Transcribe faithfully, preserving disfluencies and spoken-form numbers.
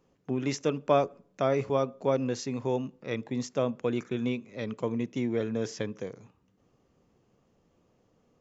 Mugliston Park, Thye Hua Kwan Nursing Home and Queenstown Polyclinic and Community Wellness Centre.